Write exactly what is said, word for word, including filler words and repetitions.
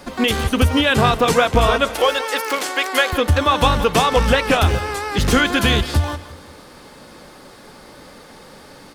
Nichts, du bist nie ein harter Rapper. Deine Freundin isst fünf Big Macs und immer waren sie warm und lecker. Ich töte dich.